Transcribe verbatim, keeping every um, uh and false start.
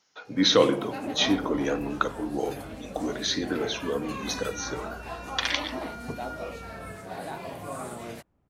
Di solito i circoli hanno un capoluogo in cui risiede la sua amministrazione.